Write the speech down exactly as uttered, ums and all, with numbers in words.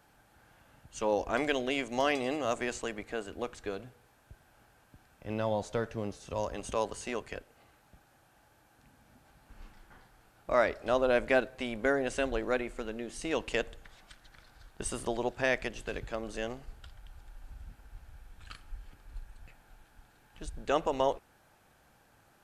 So I'm going to leave mine in, obviously, because it looks good. And now I'll start to install, install the seal kit. Alright, now that I've got the bearing assembly ready for the new seal kit, this is the little package that it comes in. Just dump them out.